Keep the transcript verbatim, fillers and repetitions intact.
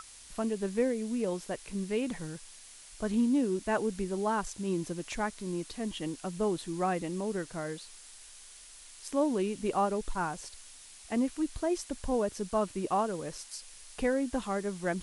under the very wheels that conveyed her, but he knew that would be the last means of attracting the attention of those who ride in motor cars. Slowly the auto passed, and if we placed the poets above the autoists, carried the heart of Rem